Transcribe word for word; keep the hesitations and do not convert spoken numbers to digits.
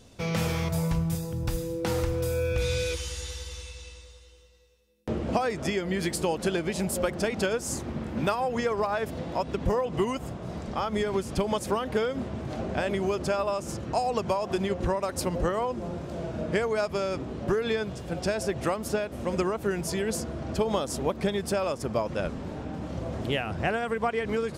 Hi dear Music Store television spectators. Now we arrived at the Pearl booth. I'm here with Thomas Franke and he will tell us all about the new products from Pearl. Here we have a brilliant, fantastic drum set from the Reference series. Thomas, what can you tell us about that? Yeah, hello everybody at Music